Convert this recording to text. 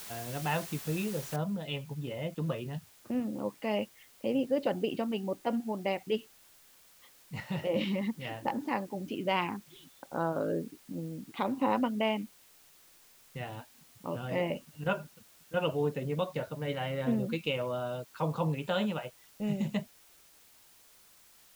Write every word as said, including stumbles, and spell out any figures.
Ờ, nó báo chi phí rồi sớm nữa em cũng dễ chuẩn bị nữa. Ừm, ô Thế thì cứ chuẩn bị cho mình một tâm hồn đẹp đi, để Dạ, sẵn sàng cùng chị già ờ, ừm, khám phá Măng Đen. dạ. Ok. Rồi, rất rất là vui, tự nhiên bất chợt hôm nay lại ờ, được Ừm, cái kèo ờ, không không nghĩ tới như vậy. ừm.